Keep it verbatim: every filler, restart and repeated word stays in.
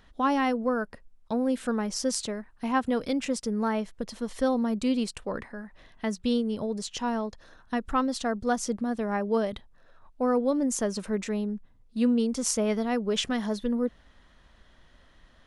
Why I work only for my sister. I have no interest in life but to fulfill my duties toward her, as being the oldest child, I promised our Blessed Mother I would. Or a woman says of her dream, "You mean to say that I wish my husband were..."